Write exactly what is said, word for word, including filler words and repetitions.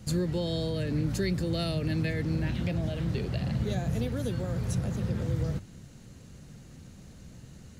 miserable and drink alone, and they're not going to let him do that. Yeah, and it really worked. I think it really worked.